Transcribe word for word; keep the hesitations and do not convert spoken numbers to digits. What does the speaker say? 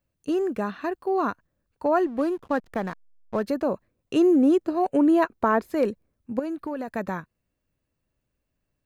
ᱤᱧ ᱜᱟᱦᱟᱨ ᱠᱚᱣᱟᱜ ᱠᱚᱞ ᱵᱟᱹᱧ ᱠᱷᱚᱡ ᱠᱟᱱᱟ ᱚᱡᱮᱫᱚ ᱤᱧ ᱱᱤᱛ ᱦᱚᱸ ᱩᱱᱤᱭᱟᱜ ᱯᱟᱨᱥᱮᱞ ᱵᱟᱹᱧ ᱠᱳᱞ ᱟᱠᱟᱫᱟ ᱾